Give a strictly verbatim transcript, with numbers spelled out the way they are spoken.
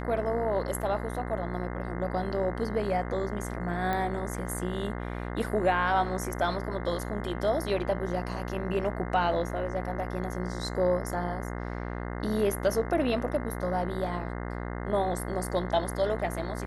recuerdo, estaba justo acordándome, por ejemplo, cuando pues veía a todos mis hermanos y así, y jugábamos y estábamos como todos juntitos, y ahorita pues ya cada quien bien ocupado, ¿sabes? Ya cada quien haciendo sus cosas, y está súper bien porque pues todavía nos, nos contamos todo lo que hacemos